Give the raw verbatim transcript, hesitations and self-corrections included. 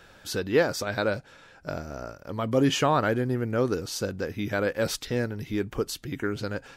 said, yes, I had a, uh, my buddy Sean, I didn't even know this, said that he had a S ten and he had put speakers in it.